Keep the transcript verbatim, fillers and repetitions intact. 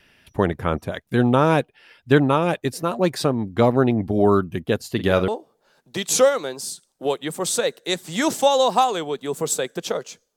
point of contact. They're not, they're not, it's not like some governing board that gets together. Determines what you forsake. If you follow Hollywood, you'll forsake the church.